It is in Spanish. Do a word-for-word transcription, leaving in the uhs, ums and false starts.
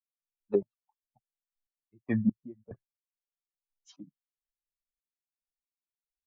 de en diciembre. Sí.